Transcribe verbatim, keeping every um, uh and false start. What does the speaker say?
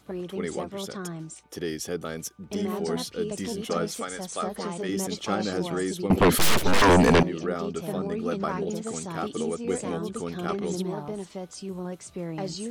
twenty-one percent. Today's headlines: D-Force, a decentralized finance platform based in China, has raised one point five billion dollars in a new round of funding led by Multicoin Capital, with, with Multicoin Capital's benefits you will experience.